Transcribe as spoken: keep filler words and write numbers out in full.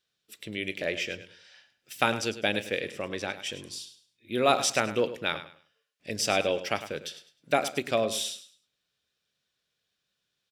communication. Fans have benefited from his actions. You're allowed to stand up now inside Old Trafford. That's because